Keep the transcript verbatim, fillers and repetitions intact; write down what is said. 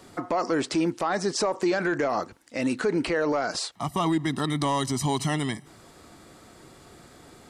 Butler's team finds itself the underdog, and he couldn't care less. I thought we'd been the underdogs this whole tournament.